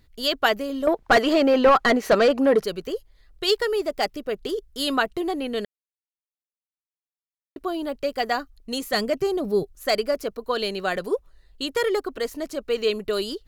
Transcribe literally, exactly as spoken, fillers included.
ఏ పదేళ్ళో, పదిహేనేళ్ళో అని సమయజ్ఞుడు చెబితే, పీకమీద కత్తిపెట్టి ఈ మట్టున నిన్ను పోయినట్టే కదా నీ సంగతే నువ్వు సరిగా చెప్పుకోలేనివాడవు ఇతరులకు ప్రశ్న చెప్పేదేమిటోయి?